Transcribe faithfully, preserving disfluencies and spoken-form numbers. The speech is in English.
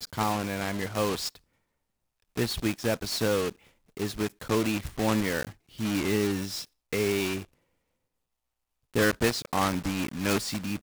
It's Colin, and I'm your host. This week's episode is with Cody Fournier. He is a therapist on the No C D